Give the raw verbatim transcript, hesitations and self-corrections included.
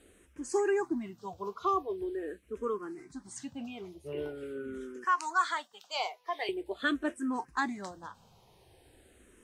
ソールよく見ると、このカーボンのね、ところがね、ちょっと透けて見えるんですけど、カーボンが入ってて、かなりね、こう反発もあるような